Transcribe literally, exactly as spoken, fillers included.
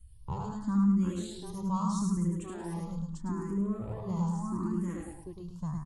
All accommodations have also been tried, tried more or less on that good effect.